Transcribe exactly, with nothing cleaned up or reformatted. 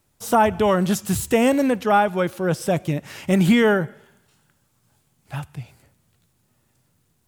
side door and just to stand in the driveway for a second and hear nothing.